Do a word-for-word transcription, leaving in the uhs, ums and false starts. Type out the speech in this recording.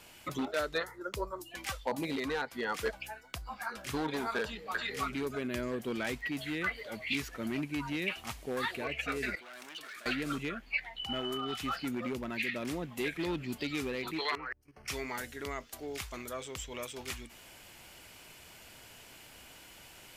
जूते आते हैं पब्लिक लेने आती है यहाँ पे दूर दूर से। वीडियो पे नए हो तो लाइक कीजिए और प्लीज कमेंट कीजिए आपको और क्या चाहिए बताइए मुझे, मैं वो वो चीज़ की वीडियो बना के डालूंगा। देख लो जूते की वैरायटी जो मार्केट में आपको पंद्रह सौ सोलह सौ के जूते